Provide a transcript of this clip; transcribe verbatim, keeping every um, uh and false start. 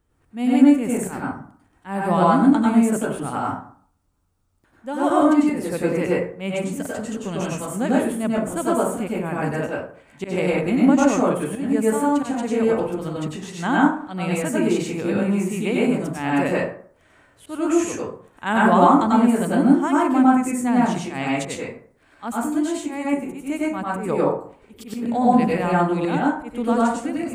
Mehmet Tezkan, Erdoğan'ın anayasa tuzağı. Daha önce de söyledi, meclis açık konuşmasında ve üstüne basa basa tekrarladı. C H P'nin başörtüsü yasal çerçeveye oturtulanın çıkışına anayasa değişikliği önerisiyle yanıt verdi. Soru şu, Erdoğan anayasanın hangi maddesinden şikayetçi? Aslında şikayet ettiği tek madde yok. iki bin on referandumuyla Fethullahçılık